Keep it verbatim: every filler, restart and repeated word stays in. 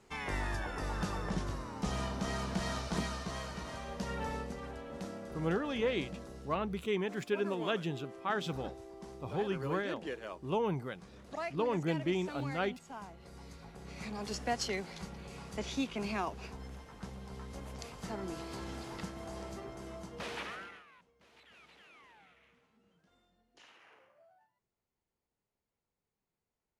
From an early age, Ron became interested in the legends of Parzival, the Holy Grail, Lohengrin, Lohengrin being a knight. Inside. And I'll just bet you that he can help. Cover me.